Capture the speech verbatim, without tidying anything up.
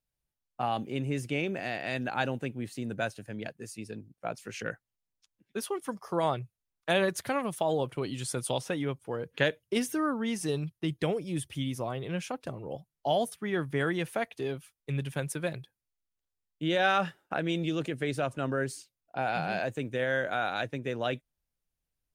um, in his game, and I don't think we've seen the best of him yet this season. That's for sure. This one from Karan, and it's kind of a follow-up to what you just said, so I'll set you up for it. Okay. Is there a reason they don't use P D's line in a shutdown role? All three are very effective in the defensive end. Yeah, I mean, you look at face-off numbers. Uh, mm-hmm. I think they're. Uh, I think they like